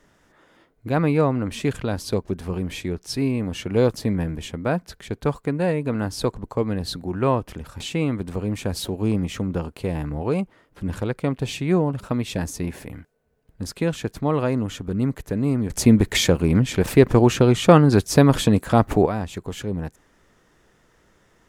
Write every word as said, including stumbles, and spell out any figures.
גם היום נמשיך לעסוק בדברים שיוצאים או שלא יוצאים מהם בשבת, כשתוך כדי גם נעסוק בכל מיני סגולות, לחשים ודברים שאסורים משום דרכי האמורי, ונחלק היום את השיעור לחמישה סעיפים. נזכיר שאתמול ראינו שבנים קטנים יוצאים בקשרים, שלפי הפירוש הראשון זה צמח שנקרא פועה שקושרים אל